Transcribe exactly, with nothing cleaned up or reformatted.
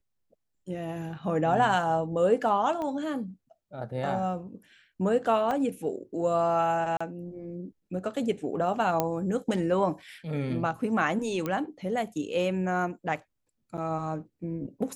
Yeah, hồi đó Ừ. là mới có luôn ha. À, thế à? Ờ, mới có dịch vụ ờ, mới có cái dịch vụ đó vào nước mình luôn, Ừ. mà khuyến mãi nhiều lắm, thế là chị em ờ, đặt ờ, book